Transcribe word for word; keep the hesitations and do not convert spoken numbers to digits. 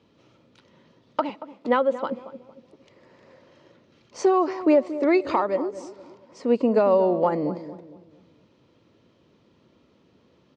Okay, now this one. So we have three carbons, so we can go one,